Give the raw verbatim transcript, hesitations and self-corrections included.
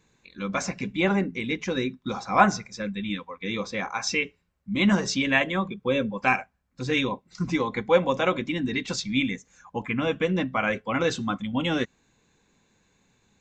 Lo que pasa es que pierden el hecho de los avances que se han tenido, porque digo, o sea, hace menos de cien años que pueden votar. Entonces digo, digo, que pueden votar o que tienen derechos civiles, o que no dependen para disponer de su matrimonio de